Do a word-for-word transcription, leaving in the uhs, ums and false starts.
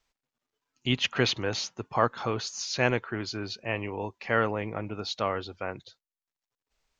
Each Christmas, the park hosts Santa Cruz's annual "Caroling Under the Stars" event.